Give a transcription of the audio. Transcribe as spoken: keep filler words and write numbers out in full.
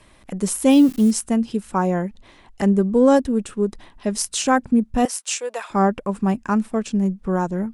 At the same instant he fired, and the bullet which would have struck me passed through the heart of my unfortunate brother,